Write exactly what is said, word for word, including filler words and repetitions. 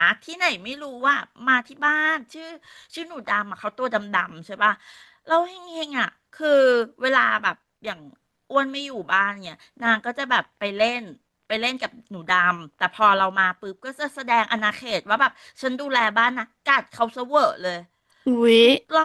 ที่ไหนไม่รู้ว่ามาที่บ้านชื่อชื่อหนูดำอะเขาตัวดำๆใช่ป่ะเราเฮงๆอ่ะคือเวลาแบบอย่างอ้วนไม่อยู่บ้านเนี่ยนางก็จะแบบไปเล่นไปเล่นกับหนูดำแต่พอเรามาปุ๊บก็จะแสดงอาณาเขตว่าแบบฉันดูแลบ้านนะกัดเขาซะเวอร์เลยอุ๊ย